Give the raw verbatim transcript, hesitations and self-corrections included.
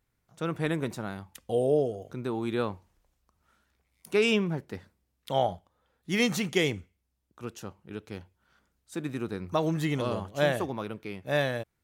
저는 배는 괜찮아요. 오. 근데 오히려 게임 할 때. 어. 일 인칭 게임. 그렇죠. 이렇게 쓰리디로 된 막 움직이는 어, 거. 총 쏘고 막 이런 게임. 예.